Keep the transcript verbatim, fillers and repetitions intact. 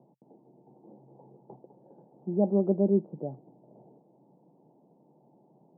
Я благодарю тебя.